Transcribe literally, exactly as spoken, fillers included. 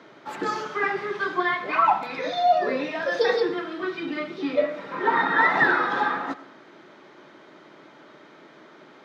Friends with the black here. We are the sisters and we wish you good cheer.